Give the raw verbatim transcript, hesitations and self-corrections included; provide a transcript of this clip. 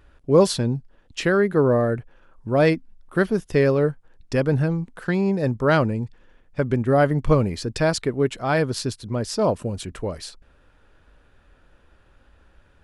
Wilson, Cherry Garrard, Wright, Griffith Taylor, Debenham, Crean, and Browning have been driving ponies, a task at which I have assisted myself once or twice.